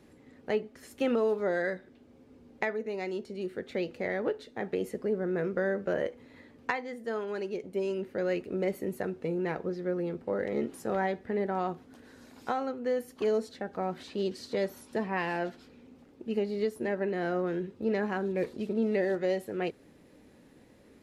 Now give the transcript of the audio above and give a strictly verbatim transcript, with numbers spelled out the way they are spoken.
like skim over everything I need to do for trach care, which I basically remember, but I just don't want to get dinged for like missing something that was really important. So I printed off all of the skills check-off sheets just to have, because you just never know, and you know how ner you can be nervous and might